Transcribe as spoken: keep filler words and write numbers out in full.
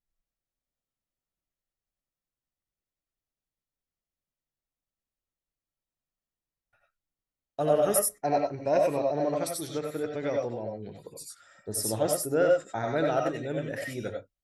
انا لاحظت، انا انت عارف، انا انا ما لاحظتش ده في فرقه ناجي عطا الله عموما خالص، بس لاحظت ده في اعمال عادل امام الاخيره.